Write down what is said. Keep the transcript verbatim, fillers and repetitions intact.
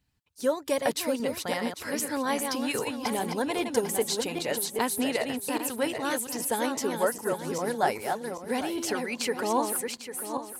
You'll get a treatment plan personalized to you and unlimited dosage changes as needed. It's weight loss designed to work with your life. Ready to reach your goals?